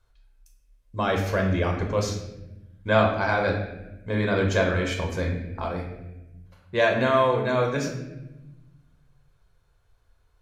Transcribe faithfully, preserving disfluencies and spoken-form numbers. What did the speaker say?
My Friend the Octopus? No, I haven't. Maybe another generational thing, Audi. Yeah, no, no, this...